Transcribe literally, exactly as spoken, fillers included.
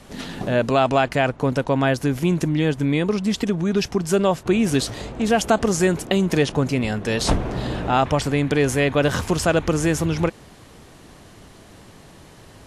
A BlaBlaCar conta com mais de vinte milhões de membros distribuídos por dezanove países e já está presente em três continentes. A aposta da empresa é agora reforçar a presença nos mercados